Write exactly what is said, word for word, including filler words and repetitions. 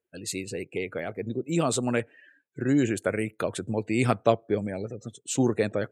eli siinä se keikan jälkeen. Niin ihan semmoinen ryysyistä rikkaukset. Me oltiin ihan tappiomielellä surkeinta ja